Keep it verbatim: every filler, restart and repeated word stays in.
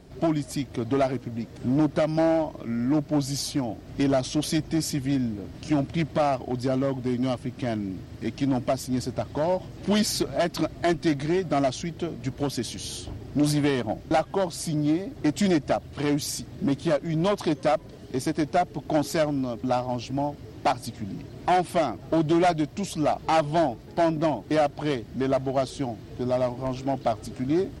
politiques de la République, notamment l'opposition et la société civile qui ont pris part au dialogue de l'Union africaine et qui n'ont pas signé cet accord, puissent être intégrés dans la suite du processus. Nous y veillerons. L'accord signé est une étape réussie, mais qu'il y a une autre étape, et cette étape concerne l'arrangement particulier. Enfin, au-delà de tout cela, avant, pendant et après l'élaboration de l'arrangement particulier,